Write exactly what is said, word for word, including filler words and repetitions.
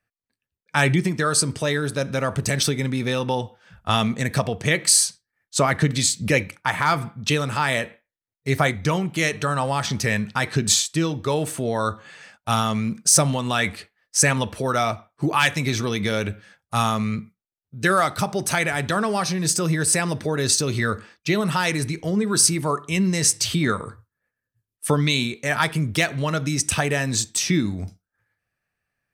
I do think there are some players that, that are potentially going to be available um, in a couple picks. So I could just like, I have Jalin Hyatt. If I don't get Darnell Washington, I could still go for um, someone like Sam Laporta, who I think is really good. Um, there are a couple tight ends. Darnell Washington is still here. Sam Laporta is still here. Jalin Hyatt is the only receiver in this tier for me. And I can get one of these tight ends too.